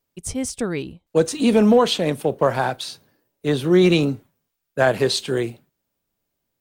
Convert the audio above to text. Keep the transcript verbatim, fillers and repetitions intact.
It's history. What's even more shameful, perhaps, is reading that history